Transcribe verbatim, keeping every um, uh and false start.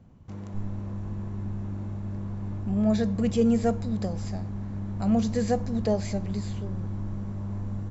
может быть я не запутался а может и запутался в лесу